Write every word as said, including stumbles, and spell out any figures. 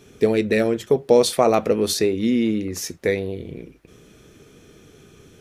ter uma ideia onde que eu posso falar para você ir, se tem